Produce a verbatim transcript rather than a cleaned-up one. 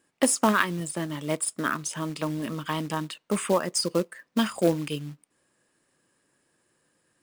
Es war eine seiner letzten Amtshandlungen im Rheinland, bevor er zurück nach Rom ging.